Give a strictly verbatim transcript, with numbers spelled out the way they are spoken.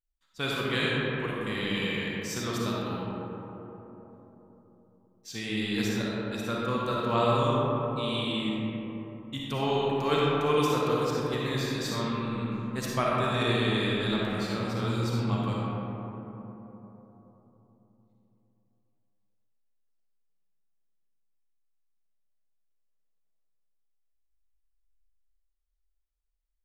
¿Sabes por qué? Porque se los tatuó. Sí, está, está todo tatuado y, y todo, todo el- todos los tatuajes que tiene es- son, es parte de, de la prisión, ¿sabes? Es un mapa.